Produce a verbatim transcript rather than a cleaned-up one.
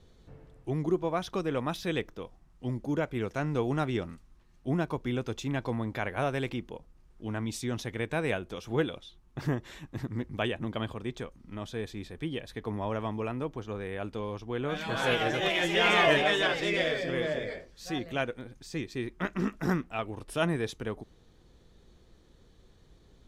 Un grupo vasco de lo más selecto, un cura pilotando un avión, una copiloto china como encargada del equipo, una misión secreta de altos vuelos. Vaya, nunca mejor dicho, no sé si se pilla, es que como ahora van volando, pues lo de altos vuelos... Bueno, pues, sigue, sigue, sigue, sigue, ya, sigue, sigue, sigue. Sí, claro, sí, sí. Agurzane despreocupado.